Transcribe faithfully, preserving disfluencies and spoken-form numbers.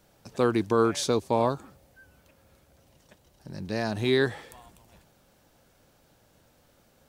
thirty birds so far. And then down here,